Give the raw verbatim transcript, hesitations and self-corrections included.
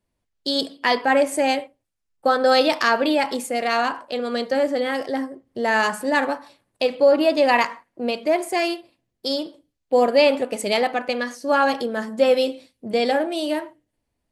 Y al parecer, cuando ella abría y cerraba el momento de salir la- las las larvas, él podría llegar a meterse ahí y por dentro, que sería la parte más suave y más débil de la hormiga,